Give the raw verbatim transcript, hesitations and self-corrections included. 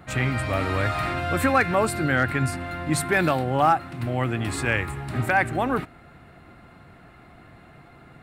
change, by the way. Well, if you're like most Americans, you spend a lot more than you save. In fact, one report